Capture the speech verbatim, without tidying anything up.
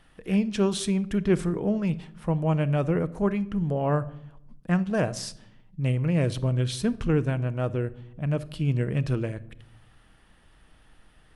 The angels seem to differ only from one another according to more and less, namely, as one is simpler than another and of keener intellect.